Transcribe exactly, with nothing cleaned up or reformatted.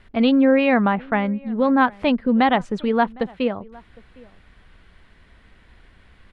And in your ear, my friend, you will not think who met us as we left the field.